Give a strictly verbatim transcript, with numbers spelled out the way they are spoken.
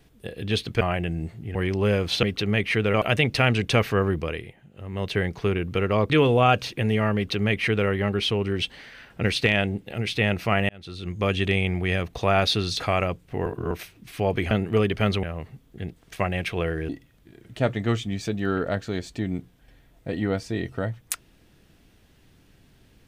it just depends on you know, where you live. So to make sure that I think times are tough for everybody, uh, military included, but it all do a lot in the Army to make sure that our younger soldiers understand understand finances and budgeting. We have classes caught up or, or fall behind. It really depends on you know, in financial areas. Captain Goshen, you said you're actually a student at U S C, correct?